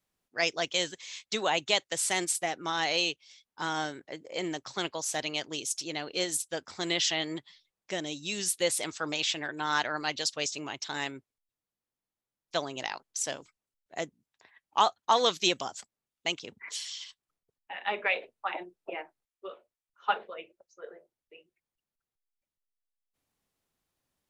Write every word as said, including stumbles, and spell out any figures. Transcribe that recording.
right? Like, is, do I get the sense that my, um, in the clinical setting, at least, you know, is the clinician going to use this information or not, or am I just wasting my time filling it out? So uh, all, all of the above. Thank you. A great point. And yeah, well, hopefully, absolutely.